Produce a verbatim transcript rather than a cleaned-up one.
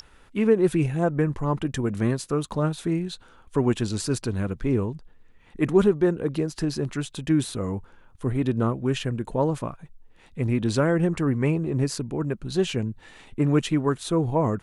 Even if he had been prompted to advance those class fees, for which his assistant had appealed, it would have been against his interest to do so, for he did not wish him to qualify, and he desired him to remain in his subordinate position in which he worked so hard